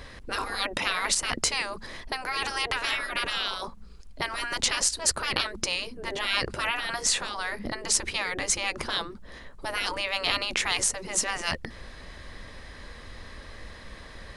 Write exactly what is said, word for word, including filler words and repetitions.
The horrid pair set to, and greedily devoured it all. And when the chest was quite empty, the giant put it on his shoulder and disappeared as he had come, without leaving any trace of his visit.